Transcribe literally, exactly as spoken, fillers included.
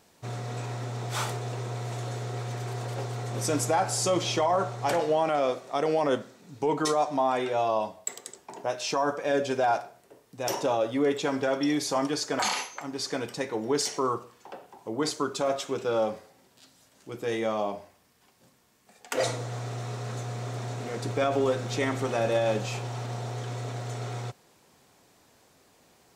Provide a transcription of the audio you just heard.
And since that's so sharp, I don't want to I don't want to booger up my uh, that sharp edge of that that uh, U H M W. So I'm just gonna I'm just gonna take a whisper a whisper touch with a with a uh, you know, to bevel it and chamfer that edge.